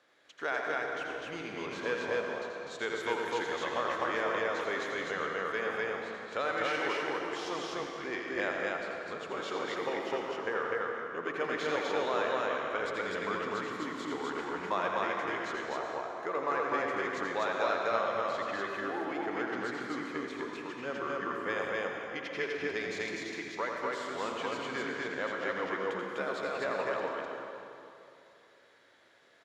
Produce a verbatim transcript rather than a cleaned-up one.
Distracted with meaningless headlines instead of focusing on the harsh reality facing American families. Time is short. So so big. Yeah, yeah. That's why so many folks prepare. They're becoming self-reliant, investing in emergency food storage or My Patriot Supply. Go to my patriot supply dot com and secure your four-week emergency food kits for each member of your family. Each kit contains tasty breakfast, lunches, and dinners, averaging over two thousand calories.